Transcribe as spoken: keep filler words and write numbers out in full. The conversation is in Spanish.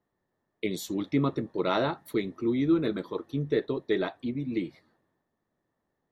En su última temporada fue incluido en el mejor quinteto de la Ivy League.